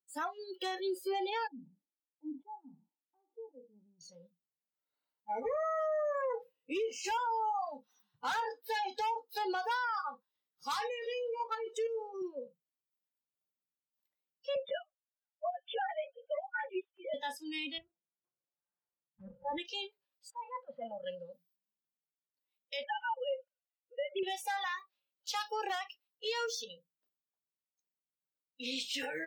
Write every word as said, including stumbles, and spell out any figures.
Saun egin zuenean, eta agirre egin zen. Agur, iso, hartza etortzen bada, jale egingo gaitu. Kito, otxoarekiko adizkidetasune ere. Hortanekin, zaiatu zen horrengo. Eta hauek, beti bezala, txakurrak iausi. Itxer,